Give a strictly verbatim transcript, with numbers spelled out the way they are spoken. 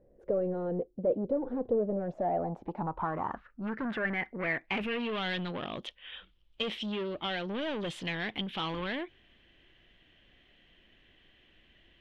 going on that you don't have to live in Mercer Island to become a part of. You can join it wherever you are in the world. If you are a loyal listener and follower,